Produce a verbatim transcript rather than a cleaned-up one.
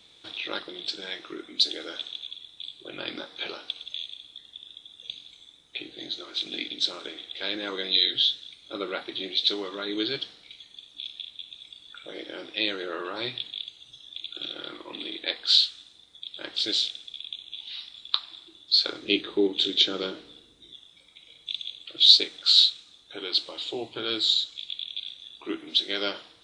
Drag them into there, group them together. We'll name that pillar. Keep things nice and neat and tidy. Okay, now we're going to use another Rapid Unity tool, Array Wizard. Create an area array um, on the X axis. Set them equal to each other. Of six pillars by four pillars. Group them together.